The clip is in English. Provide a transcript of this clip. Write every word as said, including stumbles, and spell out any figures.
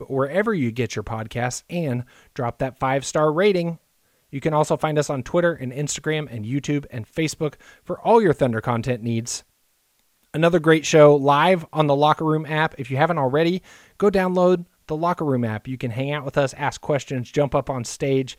wherever you get your podcasts, and drop that five-star rating. You can also find us on Twitter and Instagram and YouTube and Facebook for all your Thunder content needs. Another great show live on the Locker Room app. If you haven't already, go download the Locker Room app. You can hang out with us, ask questions, jump up on stage,